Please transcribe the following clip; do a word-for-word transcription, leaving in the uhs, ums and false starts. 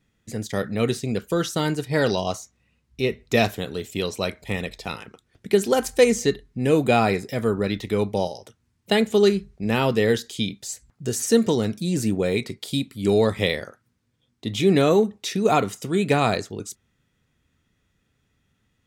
and start noticing the first signs of hair loss, it definitely feels like panic time. Because let's face it, no guy is ever ready to go bald. Thankfully, now there's Keeps, the simple and easy way to keep your hair. Did you know two out of three guys will experience